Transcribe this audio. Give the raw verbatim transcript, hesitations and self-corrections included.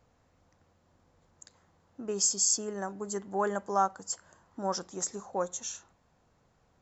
бейся сильно будет больно плакать может если хочешь